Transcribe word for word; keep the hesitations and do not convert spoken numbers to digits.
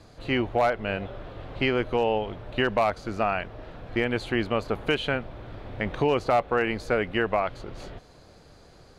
Q Whiteman helical gearbox design, the industry's most efficient and coolest operating set of gearboxes.